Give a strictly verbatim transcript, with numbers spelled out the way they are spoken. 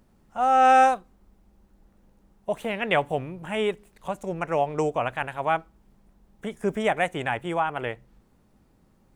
เออโอเคงั้นเดี๋ยวผมให้คอสตูมมาลองดูก่อนแล้วกันนะครับว่าพี่คือพี่อยากได้สีไหนพี่ว่ามาเลย